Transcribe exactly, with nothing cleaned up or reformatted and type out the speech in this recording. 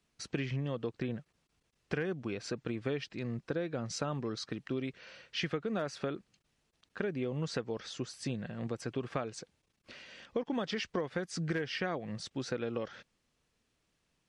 sprijini o doctrină. Trebuie să privești întreg ansamblul Scripturii și, făcând astfel, cred eu, nu se vor susține învățături false. Oricum, acești profeți greșeau în spusele lor.